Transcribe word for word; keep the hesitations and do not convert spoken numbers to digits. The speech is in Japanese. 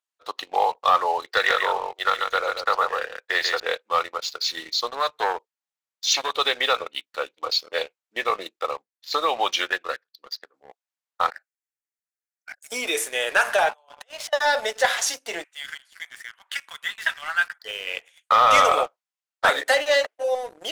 時も、あの、イタリアの南から北まで電車で回りましたし、その後、仕事でミラノに一回行きましたね。ミラノに行ったら、それをもうじゅうねんぐらい経ちますけども。はい。いいですね。なんか、電車めっちゃ走ってるっていうふうに聞くんですけど、僕結構電車乗らなくて、っていうのも、イタリアのミ